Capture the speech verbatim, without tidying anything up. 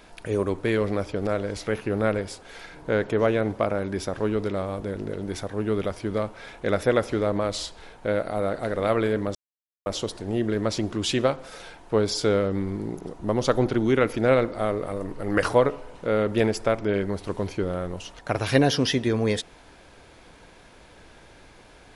europeos, nacionales, regionales, eh, que vayan para el desarrollo de la, del, del desarrollo de la ciudad, el hacer la ciudad más eh, agradable, más, más sostenible, más inclusiva, pues eh, vamos a contribuir al final al, al, al mejor eh, bienestar de nuestros conciudadanos. Cartagena es un sitio muy